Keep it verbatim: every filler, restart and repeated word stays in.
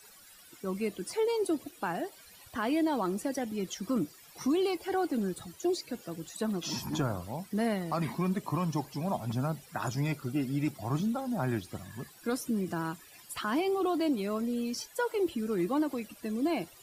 여기에 또 챌린저 폭발, 다이애나 왕사자비의 죽음, 구일일 테러 등을 적중시켰다고 주장하고 있습니다. 진짜요? 네. 아니 그런데 그런 적중은 언제나 나중에 그게 일이 벌어진 다음에 알려지더라고요. 그렇습니다. 사행으로 된 예언이 시적인 비유로 일관하고 있기 때문에